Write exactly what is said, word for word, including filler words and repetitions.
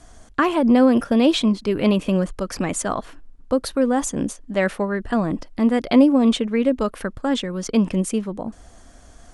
I had no inclination to do anything with books myself. Books were lessons, therefore repellent, and that anyone should read a book for pleasure was inconceivable.